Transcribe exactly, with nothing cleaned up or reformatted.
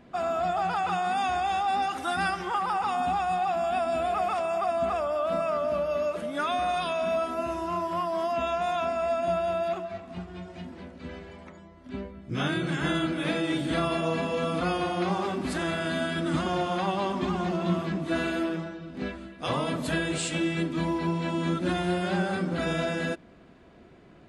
من همه یارم تنها موندم، آتشی بود